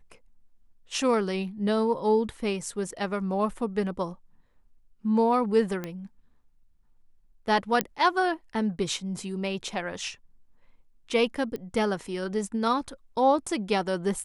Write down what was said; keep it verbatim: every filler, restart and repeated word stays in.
Surely no old face was ever more formidable, more withering. That whatever ambitions you may cherish, Jacob Delafield is not altogether the